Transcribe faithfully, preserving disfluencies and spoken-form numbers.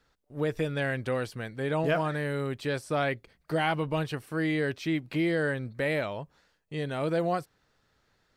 within their endorsement. They don't yep. want to just like grab a bunch of free or cheap gear and bail. You know, they want